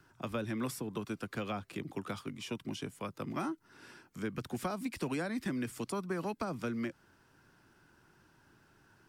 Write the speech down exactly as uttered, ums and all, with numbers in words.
אבל הן לא שורדות את הקרה, כי הן כל כך רגישות כמו שאפרת אמרה, ובתקופה הוויקטוריאנית הן נפוצות באירופה, אבל